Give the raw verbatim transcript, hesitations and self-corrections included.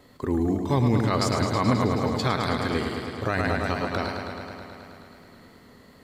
รู้ข้อมูลข่าวสารความมั่นคงของชาติทางทะเลรายงานข่าวอากาศ